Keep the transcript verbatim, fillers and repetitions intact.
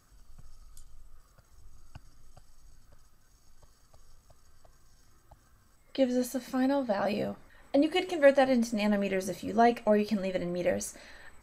Gives us a final value. And you could convert that into nanometers if you like, or you can leave it in meters.